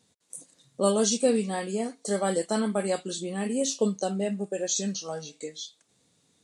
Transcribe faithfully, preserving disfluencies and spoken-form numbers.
La lògica binària treballa tant amb variables binàries com també amb operacions lògiques.